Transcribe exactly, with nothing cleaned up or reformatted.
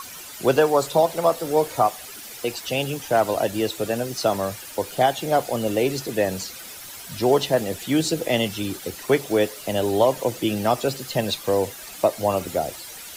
Whether it was talking about the World Cup, exchanging travel ideas for the end of the summer, or catching up on the latest events, George had an effusive energy, a quick wit, and a love of being not just a tennis pro, but one of the guys.